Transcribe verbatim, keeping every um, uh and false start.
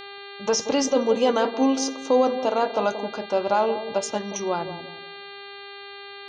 Després de morir a Nàpols fou enterrat a la cocatedral de Sant Joan.